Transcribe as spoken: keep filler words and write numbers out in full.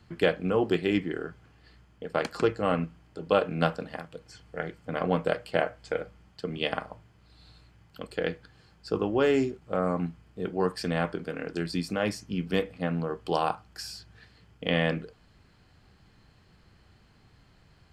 get no behavior. If I click on the button, nothing happens, right? And I want that cat to, to meow. Okay, so the way um, it works in App Inventor, there's these nice event handler blocks, and